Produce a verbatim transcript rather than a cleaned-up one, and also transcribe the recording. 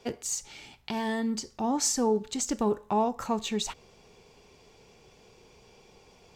It's and also just about all cultures